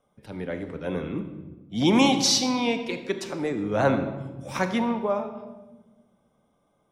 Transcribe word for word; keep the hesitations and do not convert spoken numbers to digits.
깨끗함이라기보다는 이미 칭의의 깨끗함에 의한 확인과